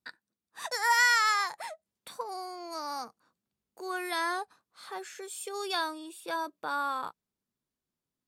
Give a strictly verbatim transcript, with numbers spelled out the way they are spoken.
啊，痛啊！果然还是休养一下吧。